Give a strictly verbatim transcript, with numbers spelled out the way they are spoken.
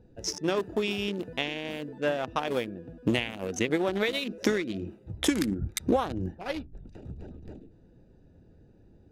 a Snow Queen, and the Highwayman. Now, is everyone ready? Three, two, one, fight!